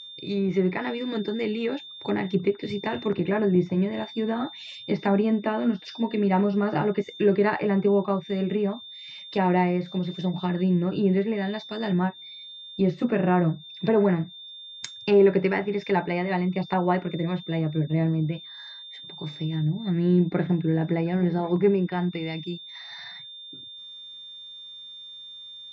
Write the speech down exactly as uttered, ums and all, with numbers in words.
Y se ve que han habido un montón de líos con arquitectos y tal, porque claro, el diseño de la ciudad está orientado, nosotros como que miramos más a lo que, es- lo que era el antiguo cauce del río, que ahora es como si fuese un jardín, ¿no? Y entonces le dan la espalda al mar. Y es súper raro. Pero bueno, eh, lo que te iba a decir es que la playa de Valencia está guay porque tenemos playa, pero realmente es un poco fea, ¿no? A mí, por ejemplo, la playa no es algo que me encante de aquí.